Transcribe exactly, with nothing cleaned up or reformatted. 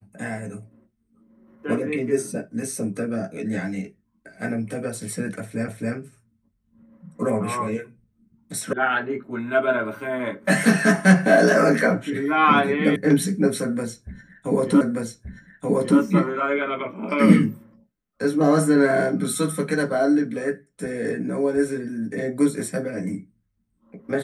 قاعد أهو. بقول تعمل لك ايه إيه كده؟ لسه لسه متابع يعني. أنا متابع سلسلة أفلام أفلام رعب اه. شوية، بس لا رعب. عليك والنبي انا بخاف. لا ما تخافش. بالله امسك عليك. امسك نفسك بس. هو يا طول بس. هو يا اسطى طول. بالله عليك انا بخاف. اسمع بس، أنا بالصدفة كده بقلب لقيت آه، إن هو نزل الجزء السابع ليه.